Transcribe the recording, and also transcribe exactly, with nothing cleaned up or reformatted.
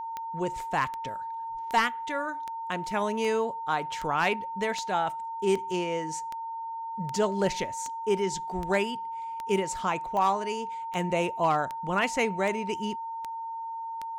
with Factor. Factor, I'm telling you, I tried their stuff. It is delicious. It is great. It is high quality. And they are, when I say ready to eat,